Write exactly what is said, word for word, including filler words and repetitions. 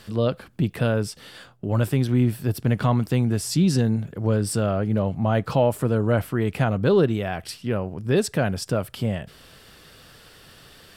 look, because one of the things we've that's been a common thing this season was, uh, you know, my call for the Referee Accountability Act. You know, this kind of stuff can't.